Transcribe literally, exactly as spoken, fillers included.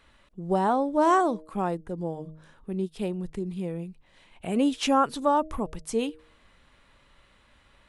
"Well, well," cried the Mole, when he came within hearing, "any chance of our property?"